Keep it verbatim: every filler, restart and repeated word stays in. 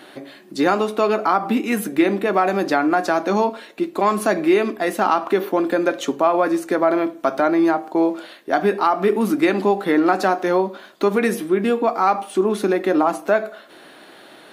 जी हाँ दोस्तों, अगर आप भी इस गेम के बारे में जानना चाहते हो कि कौन सा गेम ऐसा आपके फोन के अंदर छुपा हुआ जिसके बारे में पता नहीं आपको, या फिर आप भी उस गेम को खेलना चाहते हो, तो फिर इस वीडियो को आप शुरू से लेकर लास्ट तक